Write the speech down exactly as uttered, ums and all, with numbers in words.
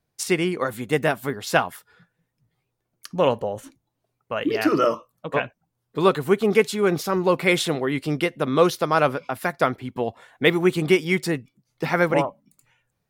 city or if you did that for yourself. A little both. But Me yeah. too, though. Okay. But, but look, if we can get you in some location where you can get the most amount of effect on people, maybe we can get you to have everybody well,